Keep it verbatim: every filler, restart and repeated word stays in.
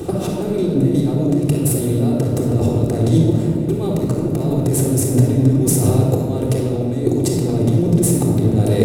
ತಕ್ಷಣವೇ ಯಾವುದೇ ಕೆಲಸ ಇಲ್ಲ ಅಂತ ಹೊರತಾಗಿ ನಿಮ್ಮ ಭಾವನೆ ಸಲ್ಲಿಸಿದ ನಿಮಗೂ ಸಹ ಕುಮಾರ್ ಕೆಲವೊಮ್ಮೆ ಉಚಿತವಾಗಿ ಮುದ್ರಿಸಿಕೊಟ್ಟಿದ್ದಾರೆ.